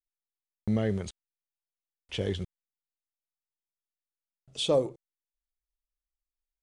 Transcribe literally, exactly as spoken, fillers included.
moments chosen. So